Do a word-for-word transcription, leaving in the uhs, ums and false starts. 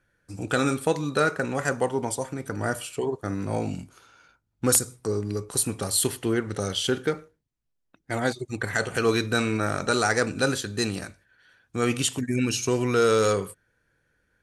وكان الفضل ده كان واحد برضه نصحني، كان معايا في الشغل، كان هو ماسك القسم بتاع السوفت وير بتاع الشركة. كان عايز يقول كان حياته حلوة جدا. ده اللي عجبني، ده اللي شدني يعني. ما بيجيش كل يوم الشغل،